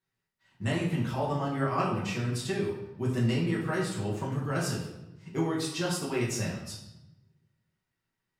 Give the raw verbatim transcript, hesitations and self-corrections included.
Now you can call them on your auto insurance too, with the Name Your Price tool from Progressive. It works just the way it sounds.